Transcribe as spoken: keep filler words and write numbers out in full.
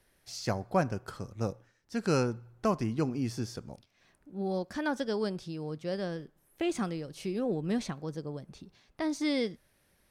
小罐的可乐，这个到底用意是什么？我看到这个问题我觉得非常的有趣，因为我没有想过这个问题。但是